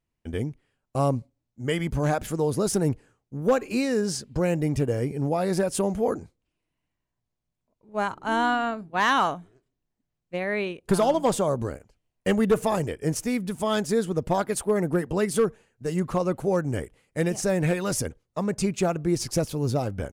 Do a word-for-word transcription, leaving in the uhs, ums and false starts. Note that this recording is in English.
Um, maybe perhaps for those listening, what is branding today and why is that so important? Well, uh, wow. Very. Because um, all of us are a brand and we define it. And Steve defines his with a pocket square and a great blazer that you color coordinate. And it's yeah. saying, hey, listen, I'm going to teach you how to be as successful as I've been.